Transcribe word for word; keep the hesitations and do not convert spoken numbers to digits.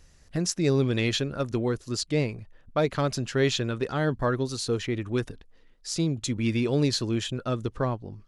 hence the elimination of the worthless gangue by concentration of the iron particles associated with it seemed to be the only solution of the problem.